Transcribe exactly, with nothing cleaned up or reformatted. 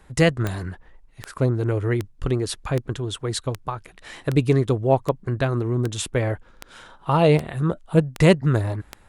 "Dead man!" exclaimed the notary, putting his pipe into his waistcoat pocket and beginning to walk up and down the room in despair. "I am a dead man."